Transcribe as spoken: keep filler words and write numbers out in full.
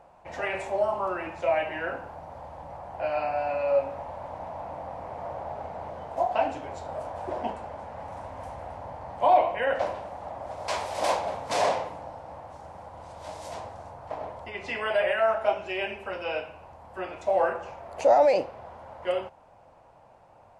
transformer inside here. Uh, all kinds of good stuff. Oh, here. You can see where the air comes in for the for the torch. Show me. Go.